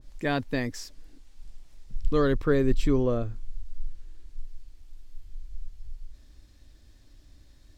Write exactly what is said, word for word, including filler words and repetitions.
God, thanks. Lord, I pray that you'll uh,